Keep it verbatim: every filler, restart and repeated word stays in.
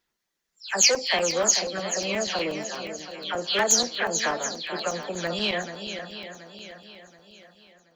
Aquesta aigua es mantenia calenta, el plat no es trencava i quan convenia...